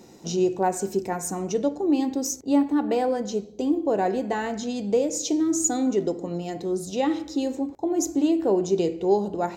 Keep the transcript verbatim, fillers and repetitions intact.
de classificação de documentos e a tabela de temporalidade e destinação de documentos de arquivo, como explica o diretor do